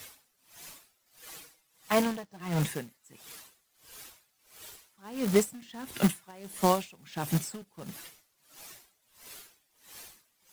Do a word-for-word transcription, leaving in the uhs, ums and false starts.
hundertdreiundfünfzig. Freie Wissenschaft und freie Forschung schaffen Zukunft.